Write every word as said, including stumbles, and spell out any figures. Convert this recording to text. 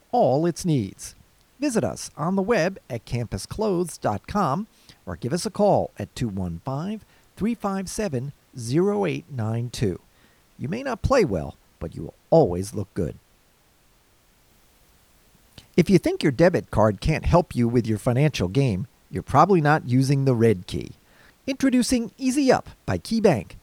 all its needs. Visit us on the web at campus clothes dot com or give us a call at two one five, three five seven, zero eight nine two. You may not play well, but you will always look good. If you think your debit card can't help you with your financial game, you're probably not using the red key. Introducing Easy Up by KeyBank,